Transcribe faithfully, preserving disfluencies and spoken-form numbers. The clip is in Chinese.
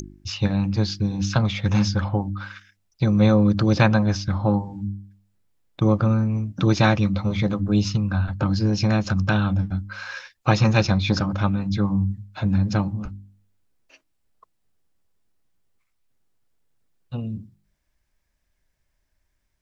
以前就是上学的时候，就没有多在那个时候多跟多加点同学的微信啊，导致现在长大了，发现再想去找他们就很难找了。嗯